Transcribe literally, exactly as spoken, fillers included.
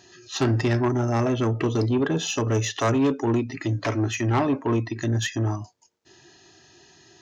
Santiago Nadal és autor de llibres sobre història, política internacional i política nacional.